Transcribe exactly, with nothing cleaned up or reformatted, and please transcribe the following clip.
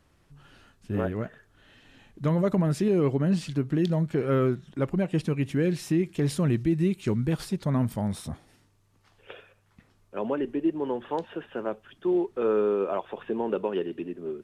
C'est, ouais. Ouais. Donc, on va commencer, euh, Romain, s'il te plaît. Donc, euh, la première question rituelle, c'est quels sont les B D qui ont bercé ton enfance ? Alors moi, les B D de mon enfance, ça va plutôt... Euh, alors forcément, d'abord, il y a les B D de,